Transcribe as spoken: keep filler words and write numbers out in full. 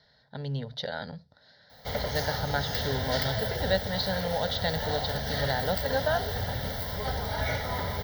המיניות שלנו. שזה ככה משהו שהוא מאוד מרכזי, ובעצם יש לנו עוד שתי נקודות שרצינו להעלות לגביו.